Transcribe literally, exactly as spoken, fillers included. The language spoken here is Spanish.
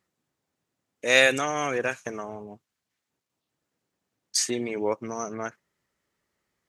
Eh, no, vieras que no, no. Sí, mi voz no, no es.